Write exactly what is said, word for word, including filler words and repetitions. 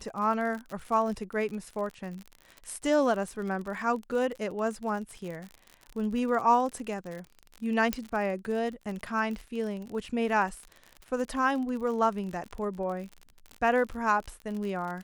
to honor, or fall into great misfortune, still let us remember how good it was once here, when we were all together, united by a good and kind feeling which made us, for the time we were loving that poor boy, better perhaps than we are.